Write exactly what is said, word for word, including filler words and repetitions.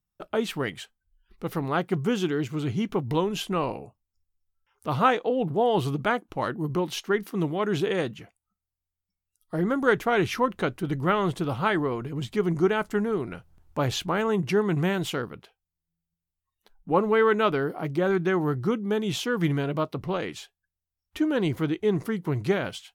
the ice rinks, but from lack of visitors was a heap of blown snow. The high old walls of the back part were built straight from the water's edge. I remember I tried a shortcut through the grounds to the high road and was given good afternoon by a smiling German manservant. One way or another, I gathered there were a good many serving men about the place, too many for the infrequent guests,